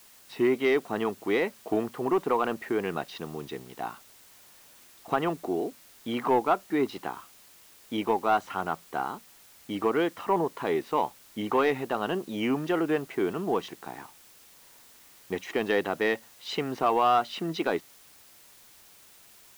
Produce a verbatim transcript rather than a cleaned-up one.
세 개의 관용구에 공통으로 들어가는 표현을 맞히는 문제입니다. 관용구, 이거가 꾀지다, 이거가 사납다, 이거를 털어놓다에서 이거에 해당하는 이음절로 된 표현은 무엇일까요? 네, 출연자의 답에 심사와 심지가 있습니다.